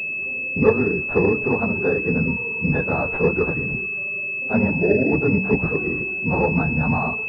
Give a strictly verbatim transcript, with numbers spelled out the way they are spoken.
너를 저주하는 자에게는 내가 저주하리니 땅의 모든 족속이 너로 말미암아